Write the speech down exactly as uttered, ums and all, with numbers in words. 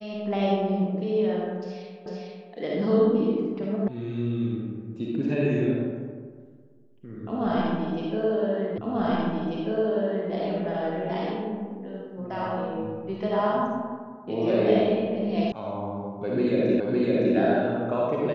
plan như một cái ờ, định hướng gì trong lúc này. Chị cứ thế đi hả? Đúng Ừ. rồi thì chị cứ đúng rồi thì chị cứ để đồng đời đưa đẩy, đưa vô đâu thì Ừ. đi tới đó, thì Ủa kiểu vậy. để để nghề. Ờ, vậy bây giờ chị đã có cái